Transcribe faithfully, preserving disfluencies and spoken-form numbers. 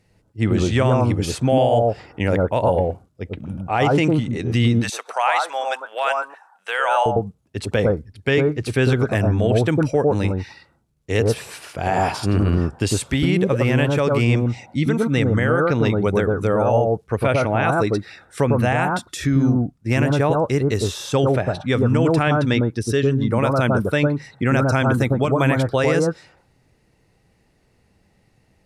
He was, he was young, young, he was, was small, small, and you're like, uh-oh. Like, I, I think, think the, the surprise moment, one, they're all, it's big, it's big, it's, it's physical, and, and most importantly, it's fast. Mm-hmm. The, the speed of the N H L game, even from the American League, where they're, they're all professional athletes, from that to the N H L, it is so fast. You have no time to make decisions. You don't have time to think. You don't have time to think what my next play is.